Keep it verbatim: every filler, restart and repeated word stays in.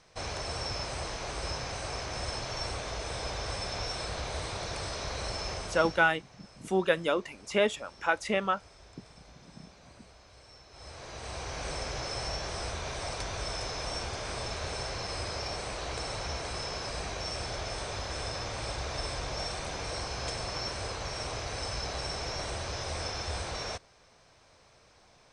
周街附近有停車場泊車嗎？